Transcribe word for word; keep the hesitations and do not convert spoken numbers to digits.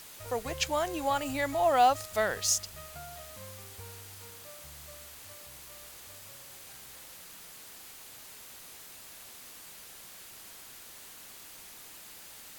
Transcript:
for which one you want to hear more of first.